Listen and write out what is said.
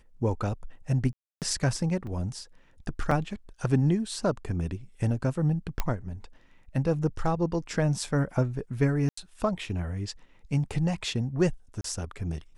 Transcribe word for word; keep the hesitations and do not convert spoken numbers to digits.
woke up and began discussing at once the project of a new subcommittee in a government department and of the probable transfer of various functionaries in connection with the subcommittee.